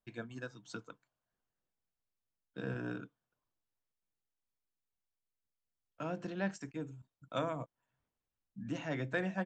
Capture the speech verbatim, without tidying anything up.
جميلة تبسطك. اه. آه، تريلاكس كده. اه. دي حاجة، تاني حاجة